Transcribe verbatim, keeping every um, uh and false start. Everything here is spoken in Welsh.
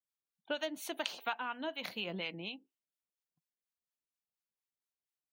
Roedd e'n sefyllfa anodd i chi eleni.